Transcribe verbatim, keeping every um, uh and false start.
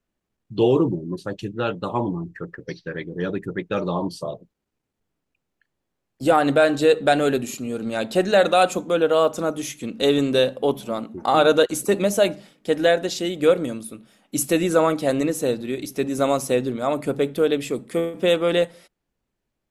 Doğru mu? Mesela kediler daha mı nankör köpeklere göre ya da köpekler daha mı sadık? Yani bence ben öyle düşünüyorum ya. Kediler daha çok böyle rahatına düşkün, evinde oturan. Hı hı. Arada iste mesela kedilerde şeyi görmüyor musun? İstediği zaman kendini sevdiriyor, istediği zaman sevdirmiyor. Ama köpekte öyle bir şey yok. Köpeğe böyle